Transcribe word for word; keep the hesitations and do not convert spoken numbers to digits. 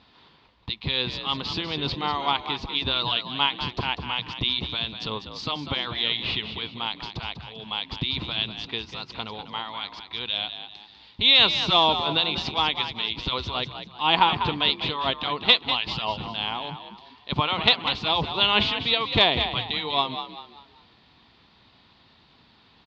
Because I'm assuming this Marowak is either like max attack, max defense, or some variation with max attack or max defense, because that's kind of what Marowak's good at. He has sub, and then he swaggers me, so it's like, I have to make sure I don't hit myself now. If I don't hit myself, then I should be okay. If I do, um...